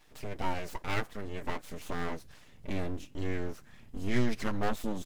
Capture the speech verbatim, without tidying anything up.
two days after you've exercised and you've used your muscles